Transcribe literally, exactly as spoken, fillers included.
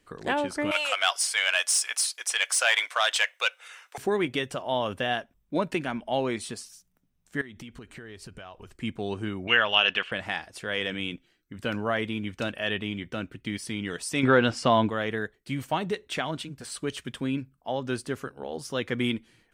which oh, is going to come out soon. It's it's it's an exciting project. But before we get to all of that, one thing I'm always just very deeply curious about with people who wear a lot of different hats, right? I mean, you've done writing, you've done editing, you've done producing, you're a singer and a songwriter. Do you find it challenging to switch between all of those different roles? Like, I mean,